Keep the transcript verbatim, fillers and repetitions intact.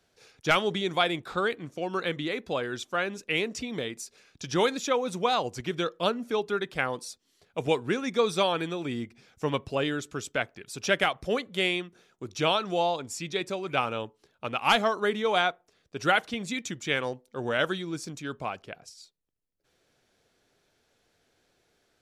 John will be inviting current and former N B A players, friends, and teammates to join the show as well to give their unfiltered accounts of what really goes on in the league from a player's perspective. So check out Point Game with John Wall and C J Toledano on the iHeartRadio app, the DraftKings YouTube channel, or wherever you listen to your podcasts.